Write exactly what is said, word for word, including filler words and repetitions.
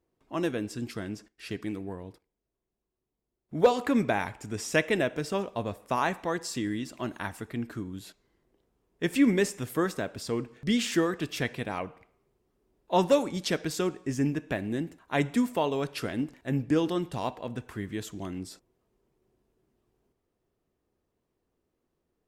on events and trends shaping the world. Welcome back to the second episode of a five-part series on African coups. If you missed the first episode, be sure to check it out. Although each episode is independent, I do follow a trend and build on top of the previous ones.